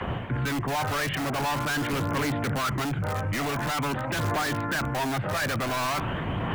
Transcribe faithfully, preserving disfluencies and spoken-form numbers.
In cooperation with the Los Angeles Police Department, you will travel step by step on the side of the law